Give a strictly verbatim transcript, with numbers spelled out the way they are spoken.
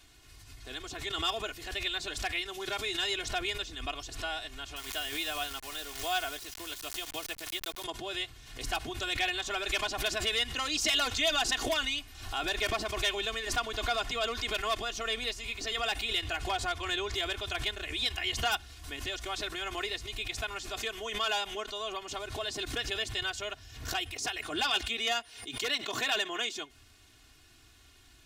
Tenemos aquí un amago, pero fíjate que el Naso le está cayendo muy rápido y nadie lo está viendo. Sin embargo, se está el Naso a la mitad de vida. Van a poner un war, a ver si es la situación. Boss defendiendo como puede. Está a punto de caer el Naso, a ver qué pasa. Flash hacia adentro y se lo lleva Sejuani. A ver qué pasa porque el Wildomil está muy tocado. Activa el ulti, pero no va a poder sobrevivir. Sneaky que se lleva la kill. Entra Quasar con el ulti, a ver contra quién revienta. Ahí está Meteos, que va a ser el primero a morir. Sneaky que está en una situación muy mala. Muerto dos. Vamos a ver cuál es el precio de este Nashor. Jai que sale con la Valkyria y quieren coger a Lemonation.